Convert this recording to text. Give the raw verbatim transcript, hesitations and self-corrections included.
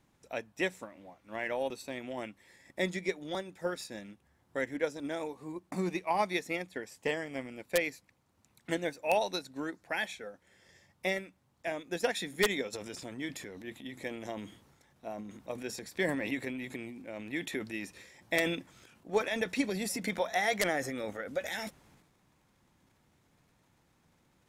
a different one, right? All the same one. And you get one person, right, who doesn't know who, who the obvious answer is, staring them in the face. And there's all this group pressure. And um, there's actually videos of this on YouTube. You, you can, um, um, of this experiment, you can, you can um, YouTube these. And what end up people, you see people agonizing over it. But after